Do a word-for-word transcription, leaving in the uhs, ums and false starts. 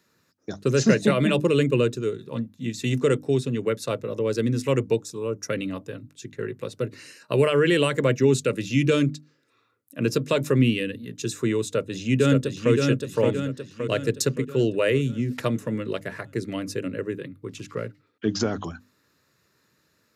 Yeah. So that's great. So, I mean, I'll put a link below to the on you. So you've got a course on your website, but otherwise, I mean, there's a lot of books, a lot of training out there on Security Plus. But uh, what I really like about your stuff is you don't, and it's a plug from me, and it, just for your stuff, is you don't stuff approach you don't, it from don't approach like the typical way. You come from like a hacker's mindset on everything, which is great. Exactly.